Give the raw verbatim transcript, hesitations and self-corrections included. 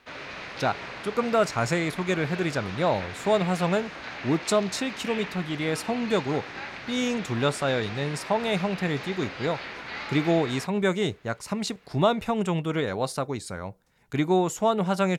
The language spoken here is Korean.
자, 조금 더 자세히 소개를 해드리자면요. 수원 화성은 오 점 칠 킬로미터 길이의 성벽으로 삥 둘러싸여 있는 성의 형태를 띠고 있고요. 그리고 이 성벽이 약 삼십구만 평 정도를 에워싸고 있어요. 그리고 수원 화성의